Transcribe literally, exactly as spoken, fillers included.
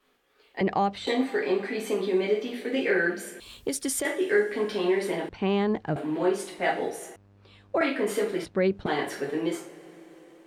An option for increasing humidity for the herbs is to set the herb containers in a pan of moist pebbles, or you can simply spray plants with a mist.